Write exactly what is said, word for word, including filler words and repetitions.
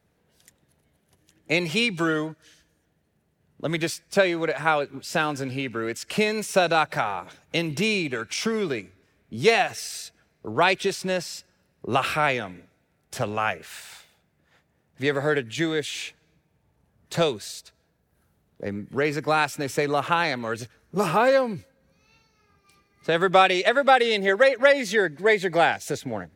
In Hebrew, let me just tell you what it, how it sounds in Hebrew. It's kin tzedakah, indeed or truly, yes, righteousness, l'chaim, to life. Have you ever heard a Jewish toast? They raise a glass and they say l'chaim, or is it l'chaim? So everybody, everybody in here, raise your, raise your glass this morning.